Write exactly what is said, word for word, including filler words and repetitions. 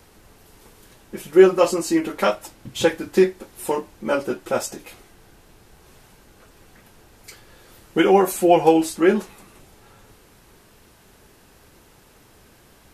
If the drill doesn't seem to cut, check the tip for melted plastic. With our four holes drill,